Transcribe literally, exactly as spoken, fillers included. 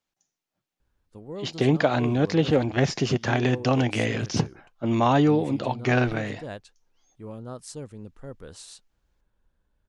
Ich denke an nördliche und westliche Teile Donegals, an Mayo und auch Galway.